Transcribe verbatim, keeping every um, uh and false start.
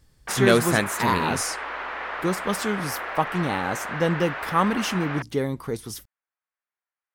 no sense to ass. me. Ghostbusters was fucking ass. Then the comedy she made with Darren Criss was